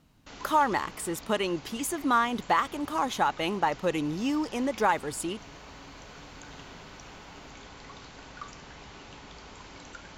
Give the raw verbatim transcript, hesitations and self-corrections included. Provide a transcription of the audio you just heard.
CarMax is putting peace of mind back in car shopping by putting you in the driver's seat